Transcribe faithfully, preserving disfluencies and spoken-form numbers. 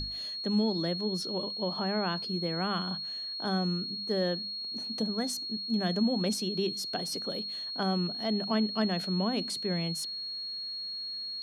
the more levels or, or hierarchy there are, um, the the less, you know, the more messy it is, basically. Um, and I, I know from my experience,